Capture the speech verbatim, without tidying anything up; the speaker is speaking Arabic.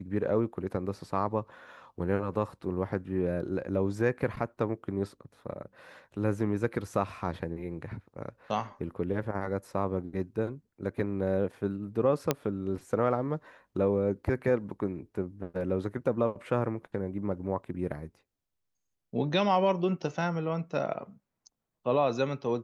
كبير قوي، كلية هندسة صعبة ومليانة ضغط، والواحد بيبقى ل- لو ذاكر حتى ممكن يسقط، فلازم يذاكر صح عشان ينجح. صح. فالكلية فيها حاجات صعبة جدا، لكن آه، في الدراسة في الثانوية العامة لو كده كده كنت ب- لو ذاكرت قبلها بشهر ممكن أجيب مجموع كبير عادي. والجامعة برضو انت فاهم اللي هو انت خلاص زي ما انت قلت